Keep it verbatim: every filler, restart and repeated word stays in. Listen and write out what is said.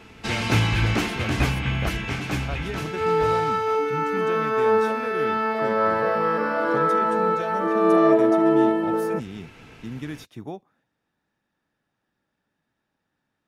이에 문 대통령은 김 총장에 대한 신뢰를 표했고 검찰총장은 현 상황에 대한 책임이 없으니 임기를 지키고